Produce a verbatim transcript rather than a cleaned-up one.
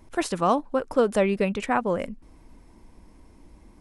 First of all, what clothes are you going to travel in?